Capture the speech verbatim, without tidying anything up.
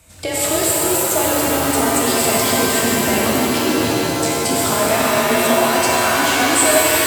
Der Frühstück zweitausendneunundzwanzig verteilt für die Bayern. Die Frage haben wir vor Ort anschließend